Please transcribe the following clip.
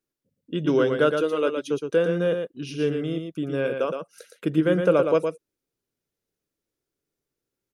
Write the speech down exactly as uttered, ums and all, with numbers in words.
I due ingaggiano la diciottenne Jamie Pineda, che diventa la quarta